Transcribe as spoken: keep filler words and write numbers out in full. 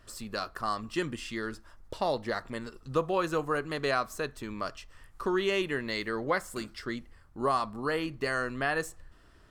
C dot com, Jim Bashirs, Paul Jackman, the boys over at Maybe I've Said Too Much, Creator Nader, Wesley Treat, Rob Ray, Darren Mattis,